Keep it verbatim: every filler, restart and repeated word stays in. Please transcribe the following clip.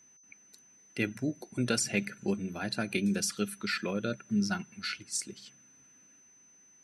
Der Bug und das Heck wurden weiter gegen das Riff geschleudert und sanken schließlich.